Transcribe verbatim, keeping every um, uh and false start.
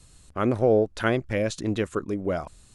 On the whole, time passed indifferently well.